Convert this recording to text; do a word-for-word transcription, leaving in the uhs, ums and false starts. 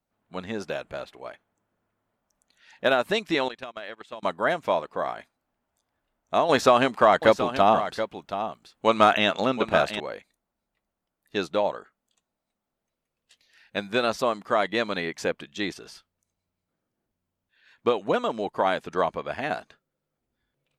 when his dad passed away. And I think the only time I ever saw my grandfather cry, I only saw him cry a couple of times. Cry a couple of times when my Aunt Linda passed away, his daughter. And then I saw him cry again when he accepted Jesus. But women will cry at the drop of a hat.